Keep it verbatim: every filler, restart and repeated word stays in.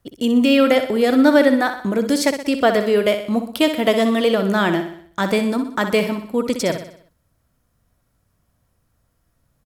ഇന്ത്യയുടെ ഉയർന്നുവരുന്ന മൃദുശക്തി പദവിയുടെ മുഖ്യ ഘടകങ്ങളിലൊന്നാണ് അതെന്നും അദ്ദേഹം കൂട്ടിച്ചേർത്തു.